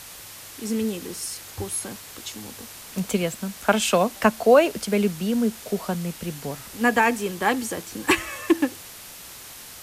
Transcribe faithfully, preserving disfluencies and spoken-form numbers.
изменились вкусы почему-то. Интересно. Хорошо. Какой у тебя любимый кухонный прибор? Надо один, да, обязательно?